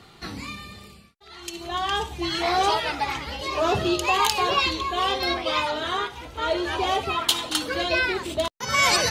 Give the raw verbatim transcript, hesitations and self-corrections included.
Rosita, Kartika, Nurmala, Aisyah sama Ija itu sudah.